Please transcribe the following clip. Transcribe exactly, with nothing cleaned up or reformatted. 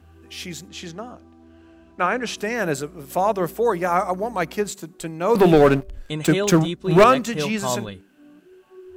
She's, she's not. Now, I understand as a father of four, yeah, I, I want my kids to, to know the Lord and Inhale to, to run to Jesus. And,